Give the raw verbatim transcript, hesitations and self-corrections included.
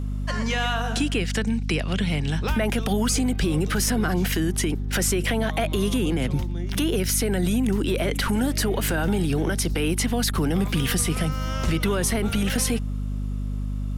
Kig efter den der, hvor du handler. Man kan bruge sine penge på så mange fede ting. Forsikringer er ikke en af dem. G F sender lige nu i alt et hundrede og toogfyrre millioner tilbage til vores kunder med bilforsikring. Vil du også have en bilforsikring?